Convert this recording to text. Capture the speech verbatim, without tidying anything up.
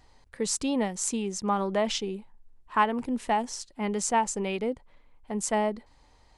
Christina seized Monaldeschi, had him confessed and assassinated, and said,